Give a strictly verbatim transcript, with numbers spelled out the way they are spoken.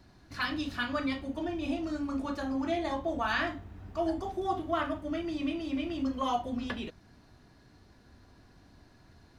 ครั้งกี่ครั้งวันนี้กูก็ไม่มีให้มึงมึงควรจะรู้ได้แล้วปะวะก็กูก็พูดทุกวันว่ากูไม่มีไม่มีไม่มีมึงรอกูมีดิ